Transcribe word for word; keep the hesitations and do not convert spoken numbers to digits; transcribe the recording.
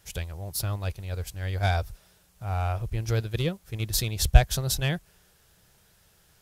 interesting. It won't sound like any other snare you have. I uh, hope you enjoyed the video. If you need to see any specs on the snare,